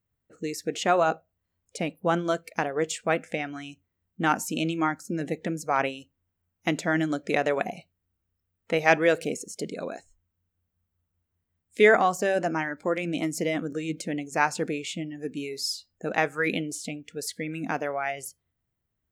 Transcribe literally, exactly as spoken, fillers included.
Police would show up, take one look at a rich white family, not see any marks on the victim's body, and turn and look the other way. They had real cases to deal with. Fear also that my reporting the incident would lead to an exacerbation of abuse, though every instinct was screaming otherwise,